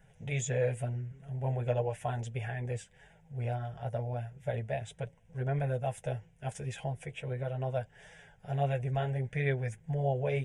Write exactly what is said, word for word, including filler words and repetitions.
deserve, and, and when we got our fans behind us, we are at our very best. But remember that after after this home fixture, we got another another demanding period with more away